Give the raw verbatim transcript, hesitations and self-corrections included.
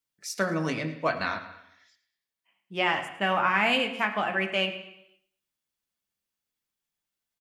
externally and whatnot? Yes. So I tackle everything